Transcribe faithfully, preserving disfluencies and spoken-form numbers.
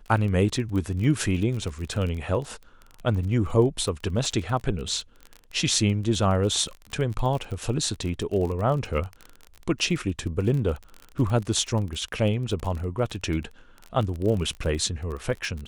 Animated with the new feelings of returning health and the new hopes of domestic happiness, she seemed desirous to impart her felicity to all around her, but chiefly to Belinda, who had the strongest claims upon her gratitude and the warmest place in her affections.